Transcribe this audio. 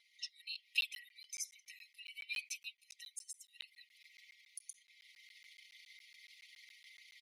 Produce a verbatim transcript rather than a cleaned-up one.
giovani videro molti spettacoli ed eventi di importanza storica.